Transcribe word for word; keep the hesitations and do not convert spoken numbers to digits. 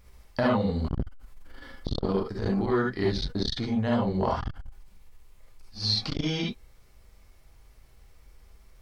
elm. So the word is Zginelwa. Zgi